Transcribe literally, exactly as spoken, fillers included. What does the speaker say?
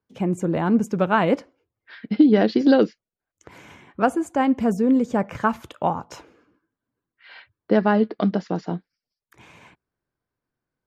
kennenzulernen. Bist du bereit? Ja, schieß los. Was ist dein persönlicher Kraftort? Der Wald und das Wasser.